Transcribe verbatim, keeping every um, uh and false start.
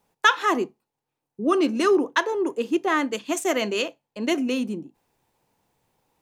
tamharit woni lewru adandu e hitaande hesere nde e nder leydi ndi.